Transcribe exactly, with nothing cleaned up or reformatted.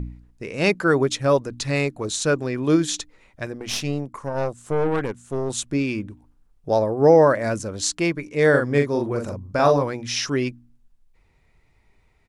The anchor which held the tank was suddenly loosed, and the machine crawled forward at full speed, while a roar as of escaping air mingled with a bellowing shriek.